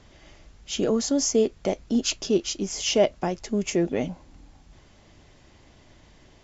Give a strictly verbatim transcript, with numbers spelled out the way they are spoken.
she also said that each cage is shared by two children